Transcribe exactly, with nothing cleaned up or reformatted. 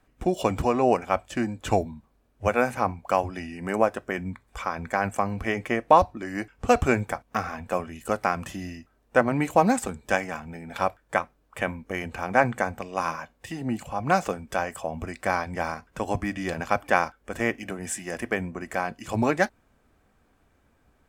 ผู้คนทั่วโลกนะครับชื่นชมวัฒนธรรมเกาหลีไม่ว่าจะเป็นผ่านการฟังเพลง K-pop หรือเพลิดเพลินกับอาหารเกาหลีก็ตามทีแต่มันมีความน่าสนใจอย่างหนึ่งนะครับกับแคมเปญทางด้านการตลาดที่มีความน่าสนใจของบริการอย่าง Tokopedia นะครับจากประเทศอินโดนีเซียที่เป็นบริการอีคอมเมิร์ซยักษ์